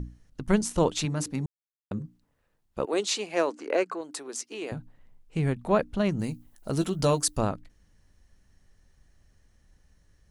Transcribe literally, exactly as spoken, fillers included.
The prince thought she must be him, but when she held the acorn to his ear, he heard quite plainly a little dog's bark.